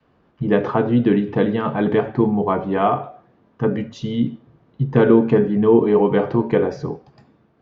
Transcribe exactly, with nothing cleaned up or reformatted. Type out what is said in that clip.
Il a traduit de l'italien Alberto Moravia, Tabucchi, Italo Calvino et Roberto Calasso.